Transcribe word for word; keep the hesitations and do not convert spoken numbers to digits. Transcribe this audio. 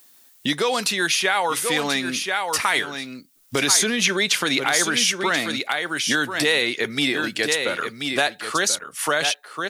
You go into your shower, feeling, your shower tired, feeling but tired. As soon as you reach for the, Irish, Spring, you for the Irish your Spring, day immediately your gets day better. Immediately that gets crisp, better. fresh, that crisp,